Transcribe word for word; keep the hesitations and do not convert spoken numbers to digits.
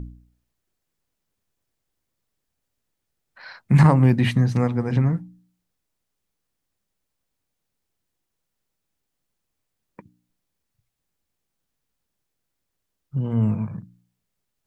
Ne almayı düşünüyorsun arkadaşına? Hmm.